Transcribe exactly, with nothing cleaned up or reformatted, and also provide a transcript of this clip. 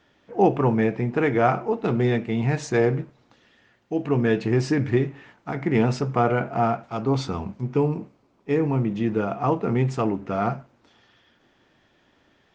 ou promete entregar, ou também a quem recebe, ou promete receber a criança para a adoção. Então, é uma medida altamente salutar,